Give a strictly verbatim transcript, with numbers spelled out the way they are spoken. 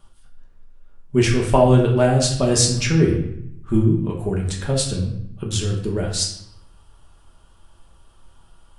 which were followed at last by a centurion, who, according to custom, observed the rest.